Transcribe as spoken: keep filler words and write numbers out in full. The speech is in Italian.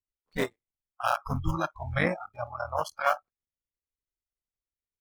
che a condurla con me abbiamo la nostra